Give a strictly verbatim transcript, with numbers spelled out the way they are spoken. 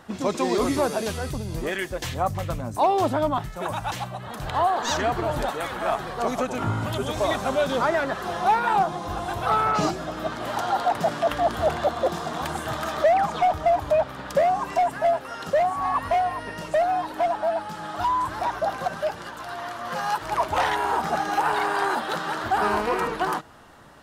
저쪽으로 여기가 다리가 짧거든요. 얘를 일단 제압한 다음에 하세요. 어우 잠깐만. 잠깐만. 어. 제압을 하세요. 제압을. 야, 저기 저쪽 저쪽 봐. 잡아야 돼. 아니 아니. 아! 아!